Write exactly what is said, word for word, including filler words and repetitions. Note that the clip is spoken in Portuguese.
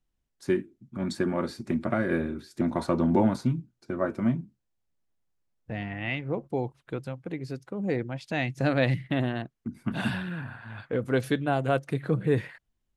Você, onde você mora, se tem praia, se tem um calçadão bom assim, você vai também? Tem, vou pouco, porque eu tenho preguiça de correr, mas tem também. Eu prefiro nadar do que correr.